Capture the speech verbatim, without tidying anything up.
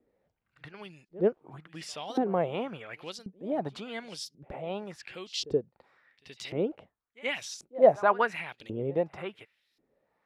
Didn't we, didn't, we? We saw that in Miami. Like, wasn't... Yeah, the G M was paying his coach to, to tank? Yes. Yes, that was happening, and he didn't take it.